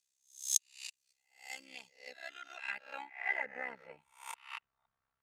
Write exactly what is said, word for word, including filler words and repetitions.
ene, eƒe ɖoɖo atɔ̃, ele blaeve.